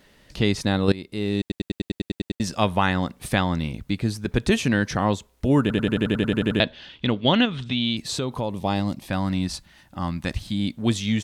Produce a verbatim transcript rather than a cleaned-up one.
case, Natalie, is, is a violent felony because the petitioner, Charles Borden, you know, one of the so-called violent felonies um, that he was used